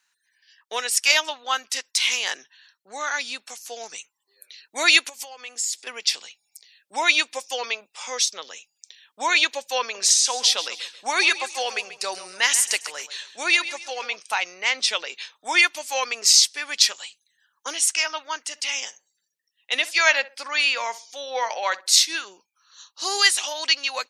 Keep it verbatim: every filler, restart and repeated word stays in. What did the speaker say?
On a scale of one to ten, where are you performing? Where are you performing spiritually? Where are you performing personally? Where are you performing socially? Where are you performing domestically? Where are you performing financially? Where are you performing spiritually? On a scale of one to ten. And if you're at a three or four or two, who is holding you